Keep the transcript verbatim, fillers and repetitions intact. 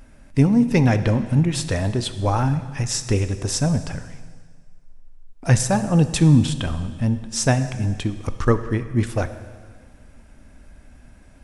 The only thing I don't understand is why I stayed at the cemetery. I sat on a tombstone and sank into appropriate reflection.